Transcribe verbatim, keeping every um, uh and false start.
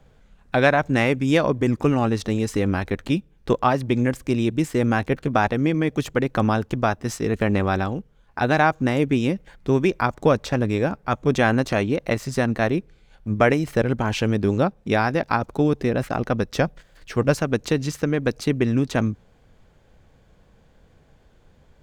अगर आप नए भी है और बिल्कुल नॉलेज नहीं है शेयर मार्केट की, तो आज बिगनर्स के लिए भी शेयर मार्केट के बारे में मैं कुछ बड़े कमाल की बातें शेयर करने वाला हूँ। अगर आप नए भी हैं तो भी आपको अच्छा लगेगा, आपको जानना चाहिए। ऐसी जानकारी बड़े ही सरल भाषा में दूंगा। याद है आपको वो तेरह साल का बच्चा, छोटा सा बच्चा, जिस समय बच्चे बिल्लू चम